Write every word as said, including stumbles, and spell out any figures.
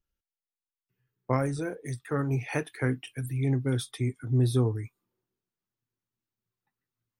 Baiza is currently head coach at the University of Missouri.